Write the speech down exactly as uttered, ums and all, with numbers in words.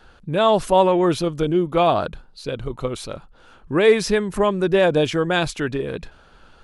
"Now, followers of the new god," said Hokosa, "raise him from the dead as your master did."